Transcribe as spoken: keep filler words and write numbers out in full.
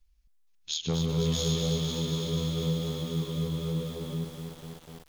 Stars.